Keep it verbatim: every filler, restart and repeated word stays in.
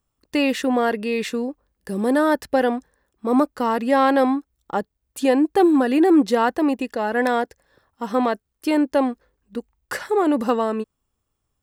तेषु मार्गेषु गमनात् परं मम कार्यानम् अत्यन्तं मलिनं जातम् इति कारणात् अहम् अत्यन्तं दुःखम् अनुभवामि।